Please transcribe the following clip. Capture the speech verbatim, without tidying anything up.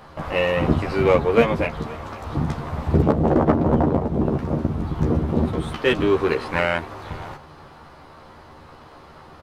えー、傷はございません。そしてルーフですね。